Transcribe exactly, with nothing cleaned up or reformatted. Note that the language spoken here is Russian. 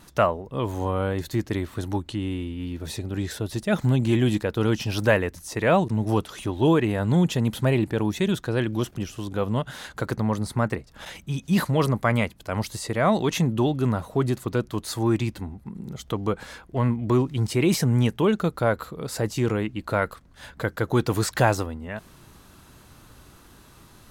читал в, и в Твиттере, и в Фейсбуке, и во всех других соцсетях, многие люди, которые очень ждали этот сериал, ну вот, Хью Лори и Анучи, они посмотрели первую серию, сказали: господи, что за говно, как это можно смотреть? И их можно понять, потому что сериал очень долго находит вот этот вот свой ритм, чтобы он был интересен не только как сатира и как, как какое-то высказывание,